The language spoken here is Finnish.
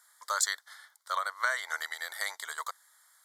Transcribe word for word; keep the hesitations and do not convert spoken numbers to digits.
tällainen Väinö-niminen henkilö, joka